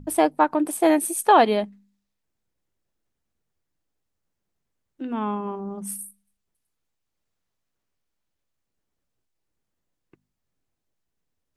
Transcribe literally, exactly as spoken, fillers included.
Eu sei o que vai acontecer nessa história. Nossa.